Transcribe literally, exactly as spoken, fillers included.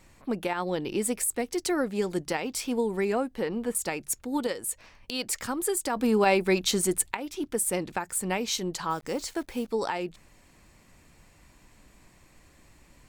McGowan is expected to reveal the date he will reopen the state's borders. It comes as W A reaches its eighty percent vaccination target for people aged